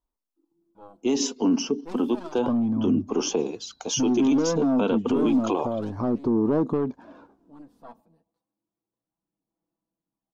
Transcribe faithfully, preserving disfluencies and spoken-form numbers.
És un subproducte d'un procés que s'utilitza per a produir clor.